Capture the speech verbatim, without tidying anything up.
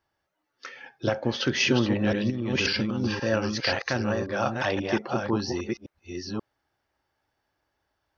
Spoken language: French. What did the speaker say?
La construction d'une ligne de chemin de fer jusqu'à Kananga a été proposée.